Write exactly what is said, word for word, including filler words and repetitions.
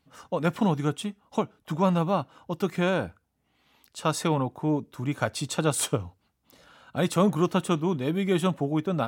어, 내 폰 어디 갔지? 헐, 두고 왔나 봐. 어떡해. 차 세워놓고 둘이 같이 찾았어요. 아니, 전 그렇다 쳐도 내비게이션 보고 있던 나,